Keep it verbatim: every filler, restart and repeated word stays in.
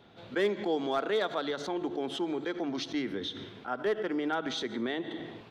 bem como a reavaliação do consumo de combustíveis a determinados segmentos,